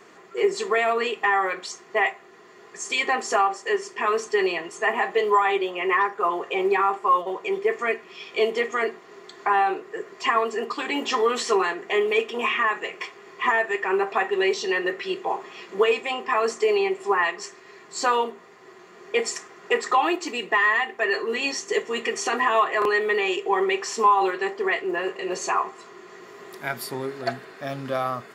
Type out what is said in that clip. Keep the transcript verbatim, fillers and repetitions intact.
Israeli Arabs that see themselves as Palestinians that have been rioting in Akko, in Yaffo, in different in different um, towns, including Jerusalem, and making havoc, havoc on the population and the people, waving Palestinian flags. So it's it's going to be bad, but at least if we could somehow eliminate or make smaller the threat in the in the south. Absolutely, and. Uh...